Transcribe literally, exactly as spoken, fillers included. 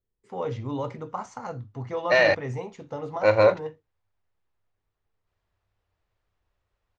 Foge, o Loki do passado. Porque o Loki do É, presente, o Thanos matou, aham. né?